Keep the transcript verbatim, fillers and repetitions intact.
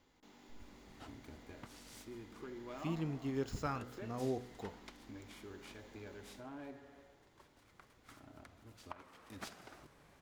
фильм диверсант на окко.